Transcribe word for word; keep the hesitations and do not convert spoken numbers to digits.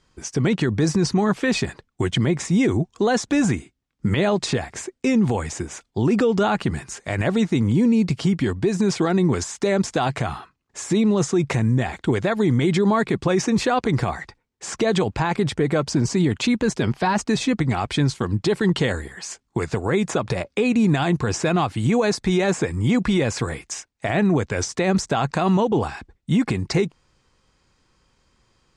to make your business more efficient, which makes you less busy. Mail checks, invoices, legal documents, and everything you need to keep your business running with Stamps dot com. Seamlessly connect with every major marketplace and shopping cart. Schedule package pickups and see your cheapest and fastest shipping options from different carriers, with rates up to eighty-nine percent off U S P S and U P S rates. And with the Stamps dot com mobile app, you can take